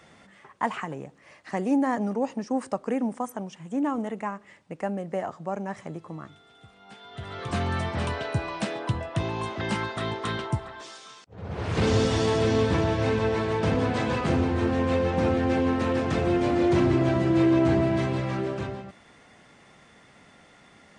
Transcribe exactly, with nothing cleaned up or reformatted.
الحالية. خلينا نروح نشوف تقرير مفصل مشاهدينا ونرجع نكمل باقي أخبارنا، خليكم معنا.